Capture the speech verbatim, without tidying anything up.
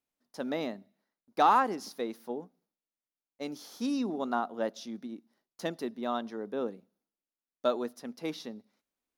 to man. God is faithful, and he will not let you be tempted beyond your ability. But with temptation,